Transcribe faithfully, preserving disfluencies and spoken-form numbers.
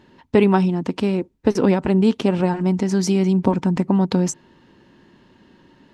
Pero imagínate que pues hoy aprendí que realmente eso sí es importante como todo esto